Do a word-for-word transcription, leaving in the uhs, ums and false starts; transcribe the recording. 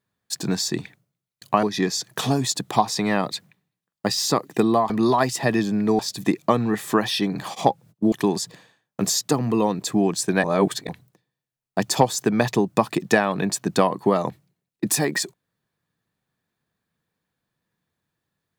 obstinacy. I was just close to passing out. I sucked the last light-headed and nauseous of the unrefreshing hot waters and stumbled on towards the next well. I tossed the metal bucket down into the dark well. It takes